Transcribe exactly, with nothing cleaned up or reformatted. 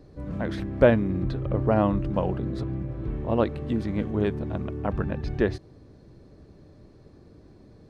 actually bend around mouldings. I like using it with an Abranet disc.